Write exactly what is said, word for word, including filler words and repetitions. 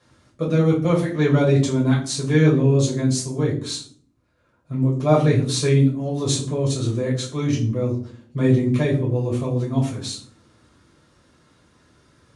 But they were perfectly ready to enact severe laws against the Whigs, and would gladly have seen all the supporters of the Exclusion Bill made incapable of holding office.